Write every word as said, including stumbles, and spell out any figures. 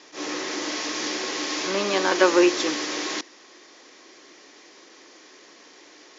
ныне надо выйти